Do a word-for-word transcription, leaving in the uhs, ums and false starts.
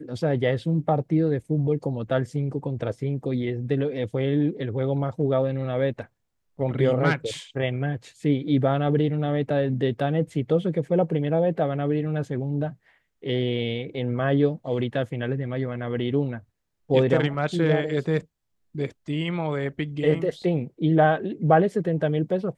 O sea, ya es un partido de fútbol como tal, cinco contra cinco y es de lo- eh, fue el, el juego más jugado en una beta. Rompió récord, Rematch. rematch, sí, y van a abrir una beta de, de tan exitoso que fue la primera beta, van a abrir una segunda eh, en mayo, ahorita a finales de mayo van a abrir una. ¿Y este Podríamos rematch jugar es, es eso. de, de Steam o de Epic Es de Games? Steam y la, vale setenta mil pesos